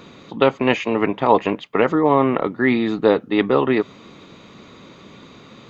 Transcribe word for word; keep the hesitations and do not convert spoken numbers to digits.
definition of intelligence, but everyone agrees that the ability of